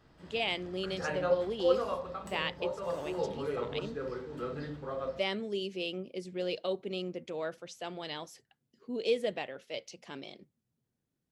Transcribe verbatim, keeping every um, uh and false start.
Again, lean into the 자기가 belief 추워져 갖고 땀 that it's 뻗어 going to 갖고 be 거기에 fine. 영구시돼 버리고 며느리는 돌아가 Them leaving is really opening the door for someone else who is a better fit to come in.